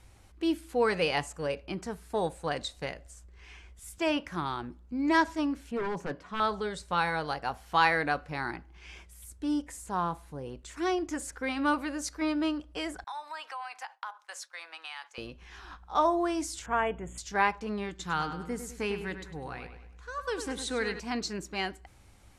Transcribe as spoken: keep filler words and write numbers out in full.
before they escalate into full-fledged fits. Stay calm. Nothing fuels a toddler's fire like a fired-up parent. Speak softly. Trying to scream over the screaming is only going to up the screaming ante. Always try distracting your child with his favorite toy. Toddlers have short attention spans,